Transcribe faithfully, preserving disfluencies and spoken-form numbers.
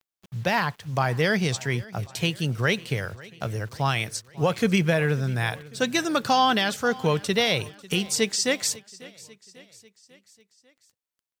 backed by their history of taking great care of their clients. What could be better than that? So give them a call and ask for a quote today. eight six six,